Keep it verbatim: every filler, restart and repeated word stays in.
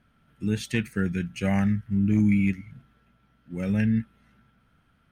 Listed for the John Llewellyn